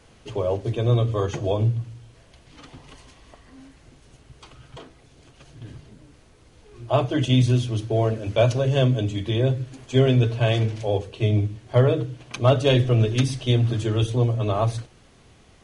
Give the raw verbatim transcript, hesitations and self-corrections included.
twelve, beginning at verse one. After Jesus was born in Bethlehem in Judea, during the time of King Herod, Magi from the east came to Jerusalem and asked,